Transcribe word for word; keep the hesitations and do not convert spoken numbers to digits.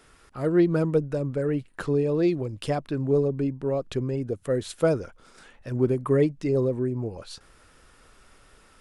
I remembered them very clearly when Captain Willoughby brought to me the first feather, and with a great deal of remorse.